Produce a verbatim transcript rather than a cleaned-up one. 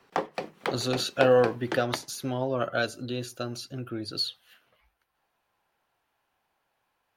This error becomes smaller as distance increases.